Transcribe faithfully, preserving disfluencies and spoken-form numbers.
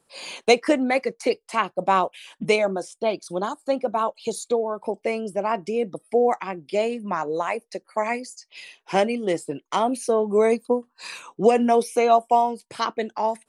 They couldn't make a TikTok about their mistakes. When I think about historical things that I did before I gave my life to Christ, honey, listen, I'm so grateful. Wasn't no cell phones popping off